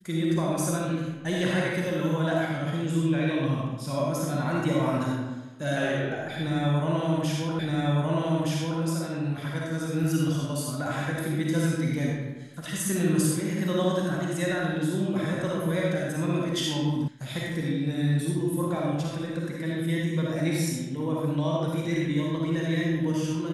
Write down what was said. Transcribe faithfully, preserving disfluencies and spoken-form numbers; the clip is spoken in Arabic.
ممكن يطلع مثلًا أي حاجة كده اللي هو لأ إحنا رايحين نزور العيلة النهارده، سواء مثلًا عندي أو عندها، أيوه. آآ إحنا ورانا مشوار إحنا ورانا مشوار مثلًا حاجات لازم ننزل نخلّصها، لأ حاجات في البيت لازم تتجاب، فتحس إن المسؤولية كده ضغطت عليك زيادة عن اللزوم، وحياة الرفاهية بتاعة زمان ما بقتش موجودة، حتة النزول والفرجة على الماتشات اللي أنت بتتكلم فيها دي بابقى نفسي اللي هو في النهارده في ديربي يالّا بينا ريال وبرشلونة